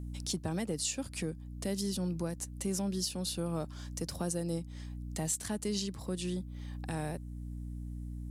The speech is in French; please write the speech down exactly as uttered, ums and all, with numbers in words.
qui te permet d'être sûr que ta vision de boîte, tes ambitions sur tes trois années, ta stratégie produit, euh,